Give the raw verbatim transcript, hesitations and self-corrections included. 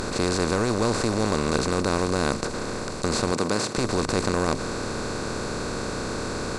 She is a very wealthy woman, there's no doubt of that. And some of the best people have taken her up.